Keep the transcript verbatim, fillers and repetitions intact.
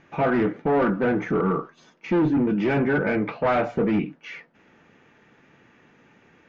Party of four adventurers, choosing the gender and class of each.